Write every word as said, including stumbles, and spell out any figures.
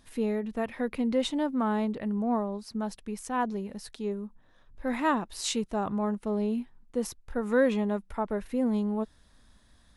feared that her condition of mind and morals must be sadly askew. Perhaps, she thought mournfully, this perversion of proper feeling was